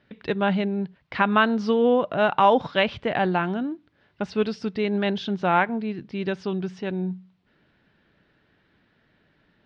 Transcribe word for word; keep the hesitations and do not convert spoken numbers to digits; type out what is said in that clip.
Immerhin kann man so äh, auch Rechte erlangen. Was würdest du den Menschen sagen, die, die das so ein bisschen